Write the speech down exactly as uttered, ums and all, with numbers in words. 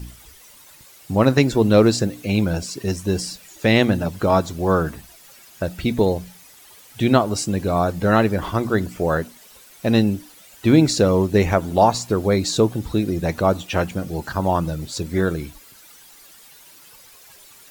One of the things we'll notice in Amos is this famine of God's word, that people do not listen to God. They're not even hungering for it. And in doing so, they have lost their way so completely that God's judgment will come on them severely.